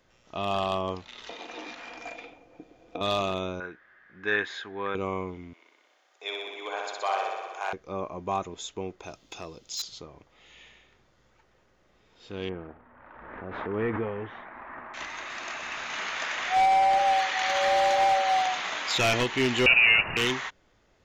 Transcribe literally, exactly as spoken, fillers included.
Uh, uh, this would, um, and you would have to buy a, a, a bottle of smoke pe pellets, so, so, yeah, that's the way it goes. So I hope you enjoy the game.